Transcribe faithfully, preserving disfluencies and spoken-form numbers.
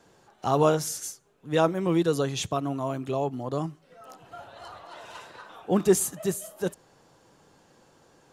Aber es, wir haben immer wieder solche Spannungen auch im Glauben, oder? Und das, das, das